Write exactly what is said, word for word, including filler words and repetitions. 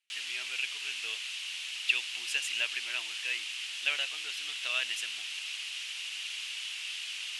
que mi amiga me recomendó, yo puse así la primera música y la verdad cuando eso no estaba en ese mood.